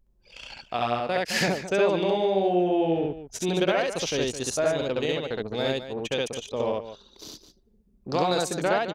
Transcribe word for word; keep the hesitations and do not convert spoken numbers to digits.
А так, в целом, ну, набирается шесть, и ставим это время, как бы, знаете, получается, что главное собирать,